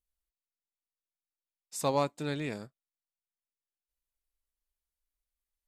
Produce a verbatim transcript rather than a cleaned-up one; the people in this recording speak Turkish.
Sabahattin Ali ya.